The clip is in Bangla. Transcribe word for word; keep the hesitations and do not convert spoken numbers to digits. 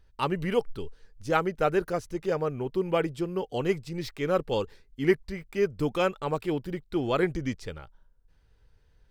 আমি বিরক্ত যে আমি তাদের কাছ থেকে আমার নতুন বাড়ির জন্য অনেক জিনিস কেনার পর ইলেকট্রিকের দোকান আমাকে অতিরিক্ত ওয়ারেন্টি দিচ্ছে না।